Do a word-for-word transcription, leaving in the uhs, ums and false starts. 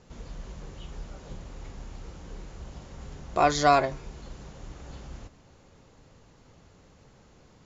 пожары